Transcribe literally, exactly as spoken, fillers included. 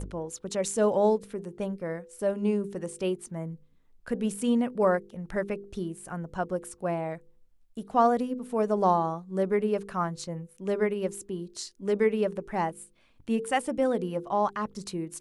principles which are so old for the thinker, so new for the statesman, could be seen at work in perfect peace on the public square. Equality before the law, liberty of conscience, liberty of speech, liberty of the press, the accessibility of all aptitudes